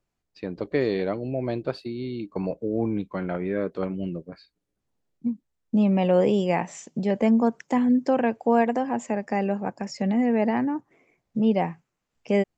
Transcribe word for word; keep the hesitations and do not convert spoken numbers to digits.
Siento que era un momento así como único en la vida de todo el mundo, pues. Ni me lo digas. Yo tengo tantos recuerdos acerca de las vacaciones de verano. Mira, que